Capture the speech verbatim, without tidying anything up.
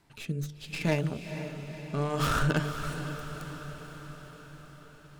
Actions channel. Uh,